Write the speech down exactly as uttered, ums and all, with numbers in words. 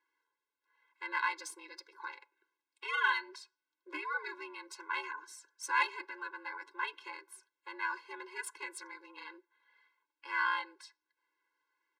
and that I just needed to be quiet. And they were moving into my house. So I had been living there with my kids, and now him and his kids are moving in. And